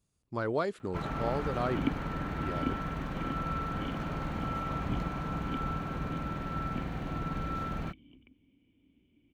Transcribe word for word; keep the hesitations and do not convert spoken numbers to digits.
My wife knows all that I do, he added.